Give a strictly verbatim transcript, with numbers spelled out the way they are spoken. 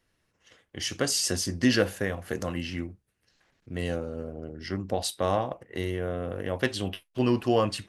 Et je sais pas si ça s'est déjà fait en fait dans les J O, mais euh, je ne pense pas. Et, euh, et en fait, ils ont tourné autour un petit